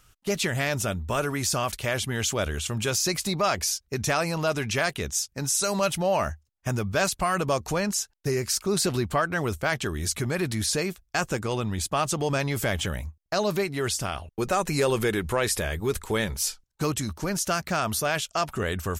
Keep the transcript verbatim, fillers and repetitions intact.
Get your hands on buttery soft cashmere sweaters from just sixty bucks, Italian leather jackets, and so much more. And the best part about Quince, they exclusively partner with factories committed to safe, ethical, and responsible manufacturing. Elevate your style without the elevated price tag with Quince. Go to quince.com slash upgrade for